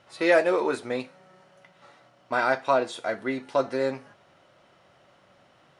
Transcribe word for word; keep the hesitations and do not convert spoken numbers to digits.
So yeah, I knew it was me. My iPod, is, I re-plugged it in.